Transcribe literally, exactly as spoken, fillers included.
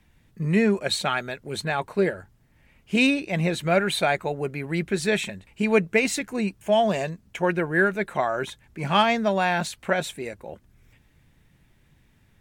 new assignment was now clear. He and his motorcycle would be repositioned. He would basically fall in toward the rear of the cars behind the last press vehicle.